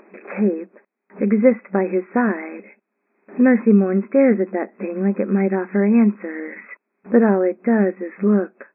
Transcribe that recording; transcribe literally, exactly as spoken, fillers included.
tape, exist by his side. Mercy Morn stares at that thing like it might offer answers, but all it does is look.